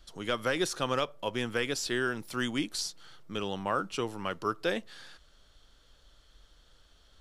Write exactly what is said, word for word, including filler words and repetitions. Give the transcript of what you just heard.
We got Vegas coming up. I'll be in Vegas here in three weeks, middle of March, over my birthday.